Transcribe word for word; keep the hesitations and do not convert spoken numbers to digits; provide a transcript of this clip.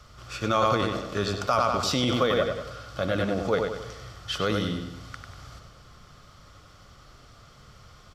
宣道会这是大埔信义会的，在那里牧会，所以